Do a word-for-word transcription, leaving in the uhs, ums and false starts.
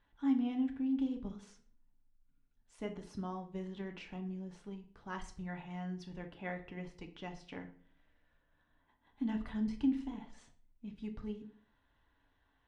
"I'm Anne of Green Gables," said the small visitor tremulously, clasping her hands with her characteristic gesture. "And I've come to confess, if you please."